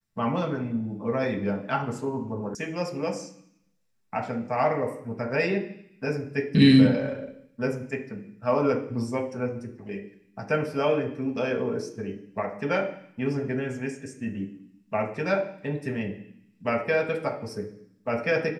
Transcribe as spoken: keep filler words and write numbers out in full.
معمولة من قريب يعني، أحدث لغة برمجة. سي بلس بلس عشان تعرف متغير لازم تكتب امم آه، لازم تكتب، هقول لك بالظبط لازم تكتب إيه. هتعمل في الأول include اي او اس ثلاثة، بعد كده using namespace اس تي دي، بعد كده int main، بعد كده تفتح قوسين، بعد كده تكتب